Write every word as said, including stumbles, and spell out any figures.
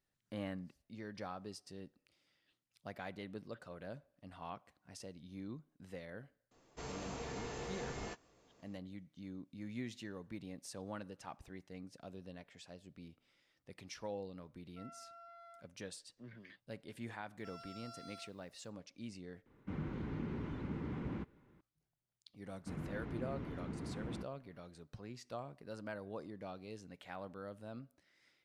And your job is to, like I did with Lakota and Hawk, I said, you there, and then you here. And then you, you, you used your obedience. So one of the top three things other than exercise would be the control and obedience of just, mm-hmm. like, if you have good obedience, it makes your life so much easier. Your dog's a therapy dog, your dog's a service dog, your dog's a police dog. It doesn't matter what your dog is and the caliber of them.